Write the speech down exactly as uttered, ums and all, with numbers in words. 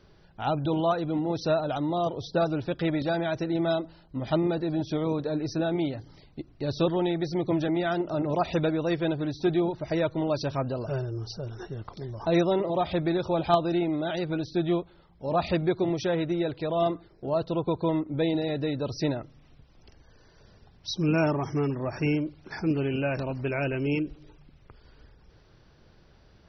عبد الله بن موسى العمار أستاذ الفقه بجامعة الإمام محمد بن سعود الإسلامية. يسرني باسمكم جميعا أن أرحب بضيفنا في الاستوديو، فحياكم الله شيخ عبد الله. أهلا وسهلا، حياكم الله. أيضا أرحب بالإخوة الحاضرين معي في الاستوديو، أرحب بكم مشاهدي الكرام وأترككم بين يدي درسنا. بسم الله الرحمن الرحيم، الحمد لله رب العالمين،